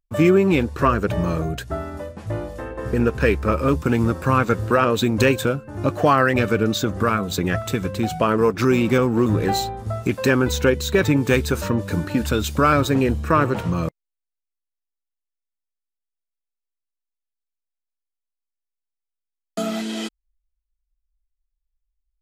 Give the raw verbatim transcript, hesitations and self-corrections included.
Viewing in private mode. In the paper Opening the Private Browsing Data, Acquiring Evidence of Browsing Activities by Rodrigo Ruiz, it demonstrates getting data from computers browsing in private mode.